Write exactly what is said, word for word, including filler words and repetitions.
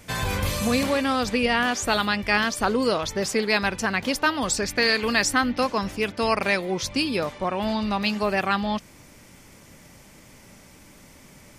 Muy buenos días, Salamanca. Saludos de Silvia Merchan. Aquí estamos este lunes santo con cierto regustillo por un domingo de Ramos